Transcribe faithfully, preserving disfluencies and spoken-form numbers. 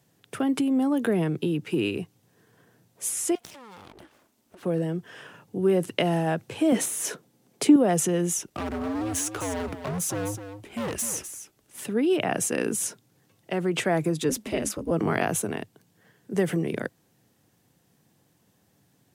twenty milligram E P. Six for them with a piss, two S's, otherwise called also piss. Three S's. Every track is just piss with one more S in it. They're from New York.